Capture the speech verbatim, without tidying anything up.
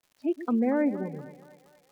Take a married woman.